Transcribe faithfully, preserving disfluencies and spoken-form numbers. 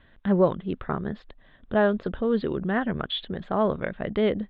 "I won't," he promised. "But I don't suppose it would matter much to Miss Oliver if I did."